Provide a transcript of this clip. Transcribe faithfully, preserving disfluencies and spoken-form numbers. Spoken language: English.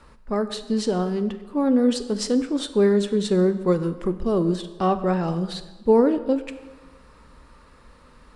Parks designed corners of central squares reserved for the proposed Opera House Board of